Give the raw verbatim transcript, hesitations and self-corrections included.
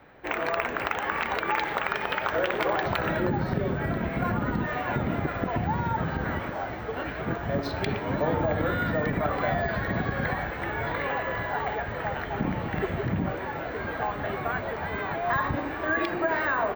And speed, hold over, so we come back. After thirty rounds.